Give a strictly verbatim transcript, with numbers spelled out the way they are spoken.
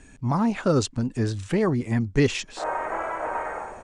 My husband is very ambitious.